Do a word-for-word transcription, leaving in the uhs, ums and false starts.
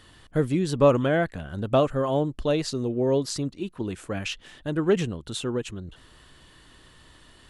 Her views about America and about her own place in the world seemed equally fresh and original to Sir Richmond.